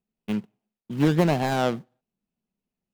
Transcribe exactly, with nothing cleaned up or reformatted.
And you're going to have